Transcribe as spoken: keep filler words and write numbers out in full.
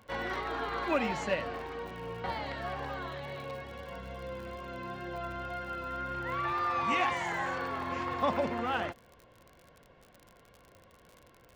What do you say? Yes! All right.